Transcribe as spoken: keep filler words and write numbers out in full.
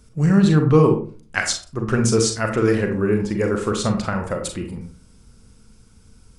"Where is your boat?" asked the princess after they had ridden together for some time without speaking.